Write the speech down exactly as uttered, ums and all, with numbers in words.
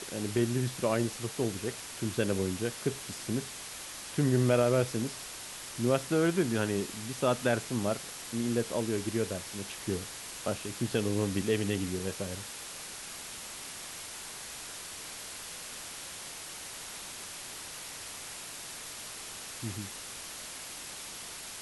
Yani belli bir süre aynı sınıfta olacak. Tüm sene boyunca. kırk kişisiniz. Tüm gün beraberseniz. Üniversite öyle değil. Hani bir saat dersim var. Millet alıyor, giriyor dersine, çıkıyor. Başka kimsenin umurunda değil. Evine gidiyor vesaire. Hı hı.